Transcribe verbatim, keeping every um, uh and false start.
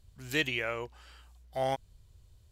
video on